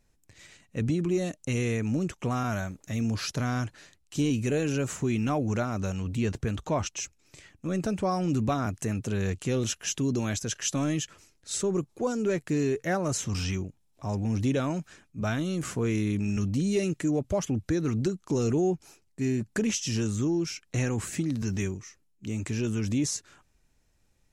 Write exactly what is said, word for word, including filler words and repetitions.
A Bíblia é muito clara em mostrar que a Igreja foi inaugurada no dia de Pentecostes. No entanto, há um debate entre aqueles que estudam estas questões sobre quando é que ela surgiu. Alguns dirão, bem, foi no dia em que o apóstolo Pedro declarou que Cristo Jesus era o Filho de Deus, e em que Jesus disse: